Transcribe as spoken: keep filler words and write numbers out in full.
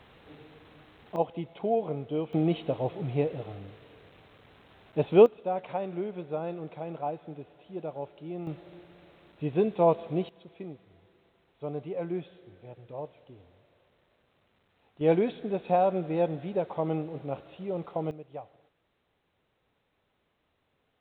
Auch die Toren dürfen nicht darauf umherirren. Es wird da kein Löwe sein und kein reißendes Tier darauf gehen. Sie sind dort nicht zu finden, sondern die Erlösten werden dort gehen. Die Erlösten des Herrn werden wiederkommen und nach Zion kommen mit Jauchzen.